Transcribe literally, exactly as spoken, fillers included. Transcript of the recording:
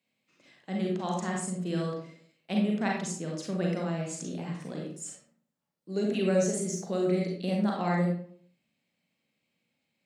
a new Paul Tyson Field, and new practice fields for Waco I S D athletes. Loopy Roses is quoted in the article